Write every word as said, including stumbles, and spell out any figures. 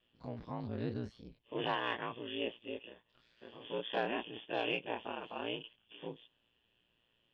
comprendre le dossier. Faut que j'en rencontre, faut que j'y explique. Là. Faut que je te laisse le historique, la cent cinq. Faut que